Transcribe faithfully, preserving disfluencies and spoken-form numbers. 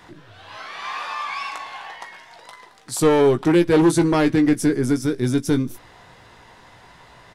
So today Telugu cinema, I think it's is it's is it's in